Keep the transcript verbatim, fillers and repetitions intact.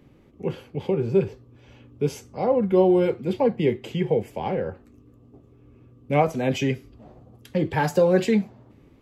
What, what is this? This, I would go with, this might be a Keyhole Fire. No, it's an Enchi. Hey, Pastel Enchi.